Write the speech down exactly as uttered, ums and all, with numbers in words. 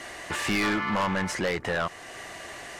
A few moments later.